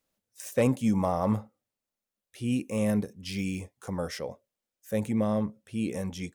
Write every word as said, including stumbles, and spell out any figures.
Thank you, Mom, P and G commercial. Thank you, Mom, P and G